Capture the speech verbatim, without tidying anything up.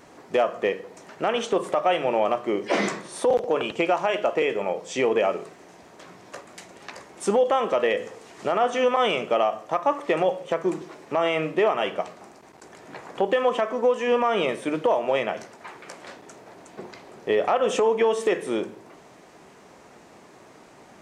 であって、何一つ高いものはなく、倉庫に毛が生えた程度の仕様である。坪単価でななじゅうまんえんから高くてもひゃくまんえんではないか。とてもひゃくごじゅうまんえんするとは思えない。えー、ある商業施設